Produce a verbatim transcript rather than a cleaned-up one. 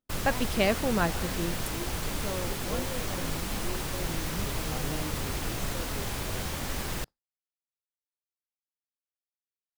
But be careful, my cookie.